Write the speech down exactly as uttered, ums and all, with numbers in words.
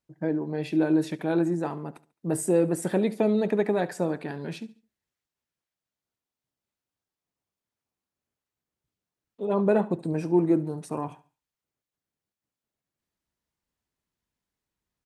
حلو ماشي، لا لا شكلها لذيذة عامة. بس بس خليك فاهم ان انا كده كده هكسبك يعني، ماشي. لا امبارح كنت مشغول جدا بصراحة.